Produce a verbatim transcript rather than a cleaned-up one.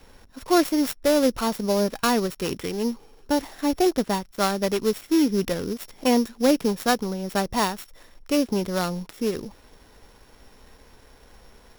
Of course it is barely possible that I was daydreaming, but I think the facts are that it was she who dozed, and, waking suddenly as I passed, gave me the wrong cue.